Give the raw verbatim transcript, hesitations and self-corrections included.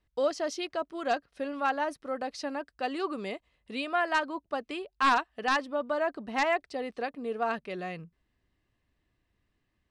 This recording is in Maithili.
ओ शशि कपूरक फिल्मवालाज़ प्रोडक्शनक कलयुगमे रीमा लागूक पति आ राज बब्बरक भायक चरित्रक निर्वाह कयलनि।